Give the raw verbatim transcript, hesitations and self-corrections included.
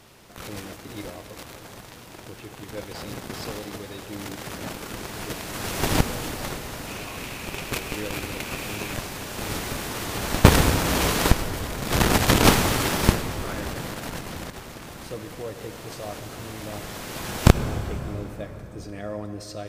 clean up the heat off of it. Which if you've ever seen a facility where they do really, really clean So before I take this off and clean it up, I'll take note of the fact that there's an arrow on this side.